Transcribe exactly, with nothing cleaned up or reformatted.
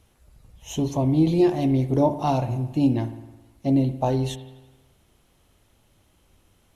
Su familia emigró a Argentina, en el país